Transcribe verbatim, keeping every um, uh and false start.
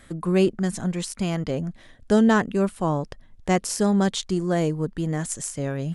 A great misunderstanding, though not your fault, that so much delay would be necessary.